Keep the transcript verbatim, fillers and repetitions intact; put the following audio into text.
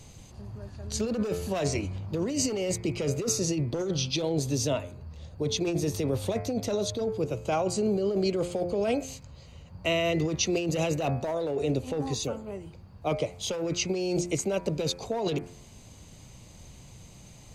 It's a little bit fuzzy. The reason is because this is a Burge-Jones design, which means it's a reflecting telescope with a thousand millimeter focal length, and which means it has that Barlow in the focuser. Okay, so which means it's not the best quality.